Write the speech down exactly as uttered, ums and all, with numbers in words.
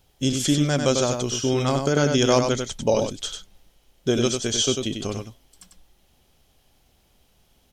Il film è basato su un'opera di Robert Bolt, dello stesso titolo.